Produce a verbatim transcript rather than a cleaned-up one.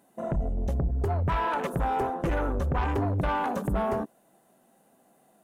All for you, wonderful.